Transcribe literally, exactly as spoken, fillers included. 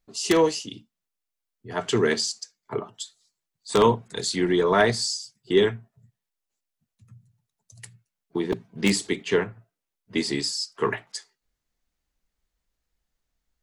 休息. You have to rest a lot. So, as you realize here, with this picture, this is correct.